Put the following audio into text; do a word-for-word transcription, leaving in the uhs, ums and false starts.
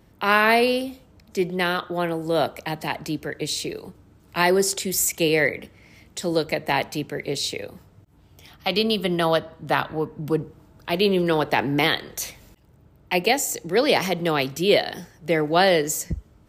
I did not want to look at that deeper issue. I was too scared to look at that deeper issue. I didn't even know what that would, would I didn't even know what that meant. I guess really I had no idea there was